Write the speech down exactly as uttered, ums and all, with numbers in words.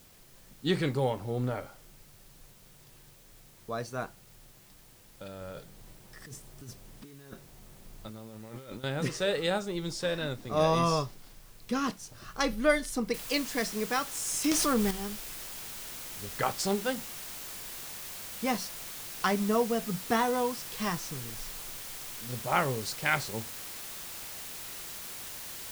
You can go on home now. Why is that? Uh, because there's been a... another murder. No, he hasn't said. He hasn't even said anything. Oh, yet. Guts! I've learned something interesting about Scissor Man. You've got something? Yes, I know where the Barrows Castle is. The Barrows Castle?